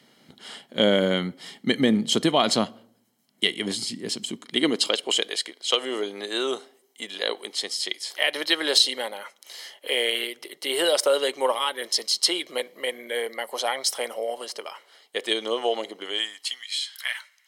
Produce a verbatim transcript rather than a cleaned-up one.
Øh, men, men så det var altså, ja, jeg vil sige, altså hvis du ligger med tres procent Eskild, så er vi vel nede i lav intensitet. Ja, det, det vil jeg sige, man er. Øh, det, det hedder stadigvæk moderat intensitet, men, men øh, man kunne sagtens træne hårdere, hvis det var. Ja, det er jo noget, hvor man kan blive ved i timevis. Ja.